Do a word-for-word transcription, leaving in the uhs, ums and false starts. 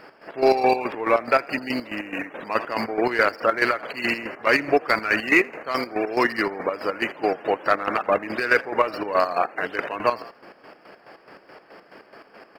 po tolandaki mingi makambo oyo asalelaki baimboka na ye tango oyo bazali kokotana na babindele po bazwa indépendance.